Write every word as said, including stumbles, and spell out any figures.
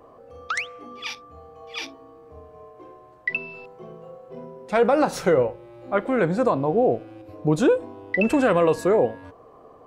잘 말랐어요. 알코올 냄새도 안 나고. 뭐지? 엄청 잘 말랐어요.